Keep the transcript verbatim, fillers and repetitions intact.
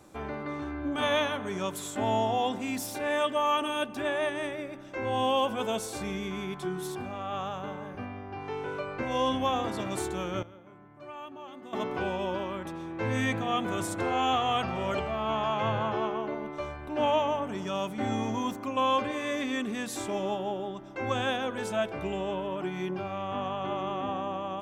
Merry of soul, he sailed on a day over the sea to sky. Bull was astern, Rum on the port, Pig on the starboard bow. Glory of youth glowed in his soul. Where is that glory now?